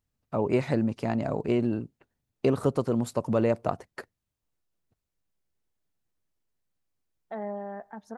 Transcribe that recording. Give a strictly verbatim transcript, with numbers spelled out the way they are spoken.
او ايه حلمك يعني، او ايه ال... ايه الخطط المستقبلية بتاعتك؟ آه، أنا بصراحة